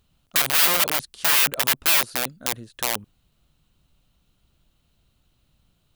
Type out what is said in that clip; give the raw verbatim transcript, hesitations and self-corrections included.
O'Hara was cured of a palsy at his tomb.